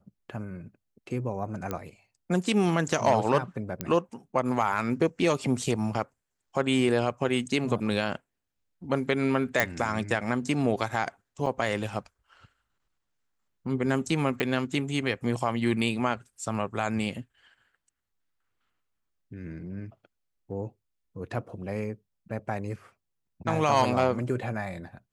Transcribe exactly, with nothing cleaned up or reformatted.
ท่านที่บอกว่ามันอร่อยน้ำจิ้มมันจะออกรสเป็นแบบไหนรสหวานหวานเปรี้ยวๆเค็มๆครับพอดีเลยครับพอดีจิ้มกับเนื้อมันเป็นมันแตกต่างจากน้ำจิ้มหมูกระทะทั่วไปเลยครับมันเป็นน้ำจิ้มมันเป็นน้ำจิ้มที่แบบมีความยูนิคมากสำหรับร้านนี้อืมโอ้โหถ้าผมได้ได้ไปนี้ต้องลองครับมันอยู่ที่ไหนนะฮะ